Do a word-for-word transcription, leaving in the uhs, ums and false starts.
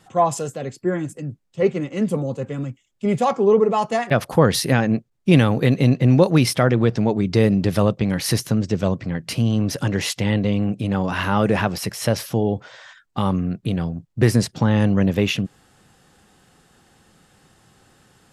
processed that experience and taken it into multifamily. Can you talk a little bit about that? Yeah, of course. Yeah. And, you know, in, in, in what we started with and what we did in developing our systems, developing our teams, understanding, you know, how to have a successful, um, you know, business plan, renovation